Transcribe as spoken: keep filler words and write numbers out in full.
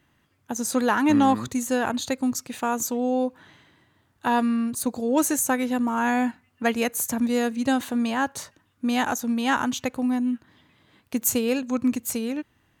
Also, solange noch Mhm. diese Ansteckungsgefahr so ähm, so groß ist, sage ich einmal, weil jetzt haben wir wieder vermehrt mehr also mehr Ansteckungen gezählt wurden gezählt.